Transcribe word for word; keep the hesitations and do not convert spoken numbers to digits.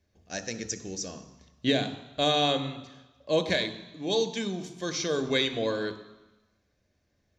I think it's a cool song. Yeah. Um, okay. We'll do for sure way more